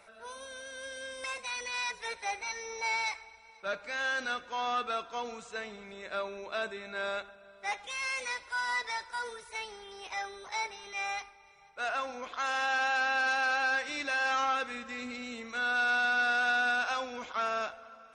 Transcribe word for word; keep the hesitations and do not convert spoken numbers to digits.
ثم دنا فتدلى فكان قاب قوسين أو أدنى فكان قاب قوسين أو أدنى فأوحى إلى عبده ما أوحى